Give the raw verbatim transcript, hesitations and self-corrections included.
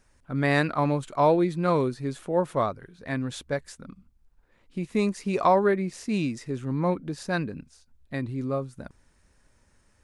A man almost always knows his forefathers and respects them. He thinks he already sees his remote descendants, and he loves them.